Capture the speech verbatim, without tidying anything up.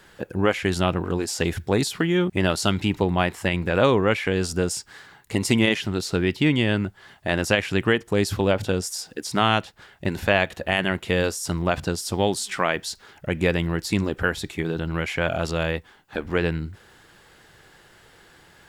Russia is not a really safe place for you. You know, some people might think that, oh, Russia is this continuation of the Soviet Union, and it's actually a great place for leftists. It's not. In fact, anarchists and leftists of all stripes are getting routinely persecuted in Russia, as I have written.